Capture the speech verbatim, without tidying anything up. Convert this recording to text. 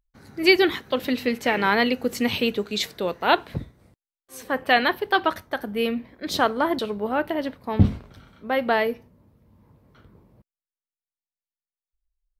نزيدو نحطو الفلفل تاعنا انا اللي كنت نحيته كي شفتوه طاب. الوصفه تاعنا في طبق التقديم، ان شاء الله تجربوها وتعجبكم. باي باي.